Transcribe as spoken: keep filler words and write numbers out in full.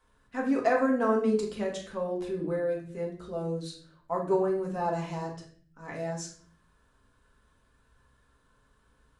Have you ever known me to catch cold through wearing thin clothes or going without a hat? I asked.